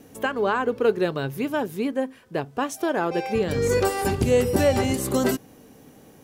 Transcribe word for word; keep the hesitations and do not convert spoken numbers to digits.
Está no ar o programa Viva a Vida da Pastoral da Criança. Fiquei feliz quando